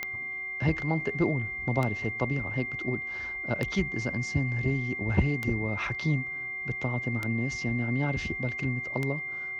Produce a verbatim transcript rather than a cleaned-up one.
هيك المنطق بيقول، ما بعرف، هي الطبيعة هيك بتقول. أكيد إذا إنسان رايق وهادي وحكيم بالتعاطي مع الناس، يعني عم يعرف يقبل كلمة الله